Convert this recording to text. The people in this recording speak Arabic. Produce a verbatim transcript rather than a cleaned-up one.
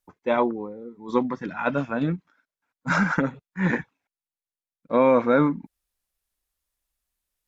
وبتاع و- وظبط القعدة فاهم. اه فاهم.